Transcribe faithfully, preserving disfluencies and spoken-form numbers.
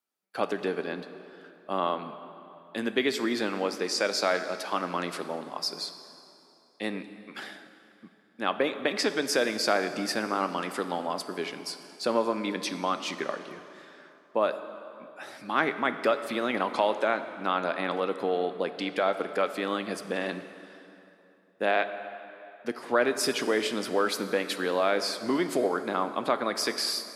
cut their dividend. Um, and the biggest reason was they set aside a ton of money for loan losses. And now bank, banks have been setting aside a decent amount of money for loan loss provisions. Some of them even too much, you could argue. But my my gut feeling, and I'll call it that, not an analytical like deep dive, but a gut feeling has been that the credit situation is worse than banks realize moving forward. Now, I'm talking like six,